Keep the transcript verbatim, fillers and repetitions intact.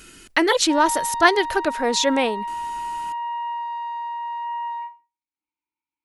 And then she lost that splendid cook of hers, Germaine.